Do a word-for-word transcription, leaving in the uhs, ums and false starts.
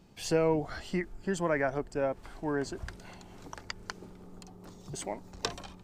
So here, here's what I got hooked up. Where is it? This one.